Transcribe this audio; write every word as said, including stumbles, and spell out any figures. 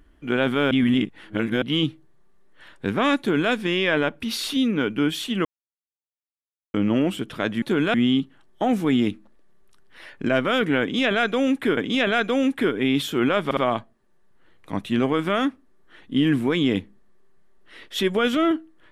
de la veuve Ivli. Elle lui a dit « Va te laver à la piscine de Siloam ». Ce nom se traduit là lui envoyé. L'aveugle y alla donc, y alla donc et se lava. Quand il revint, il voyait. Ses voisins